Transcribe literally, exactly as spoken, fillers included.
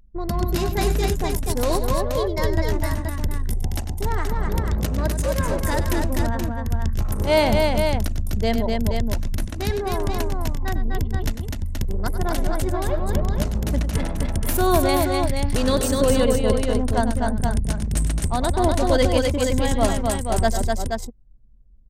物を掲載してた超本気になんだから。まあ、もちろん覚悟は。ええええ。でも、でも、でも、でも、なになになに今更命がいそうね、命というより簡単簡単。あなたをここで消してしまえば、私、私、私。